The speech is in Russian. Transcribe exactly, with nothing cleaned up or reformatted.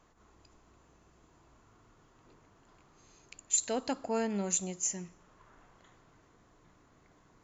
что такое ножницы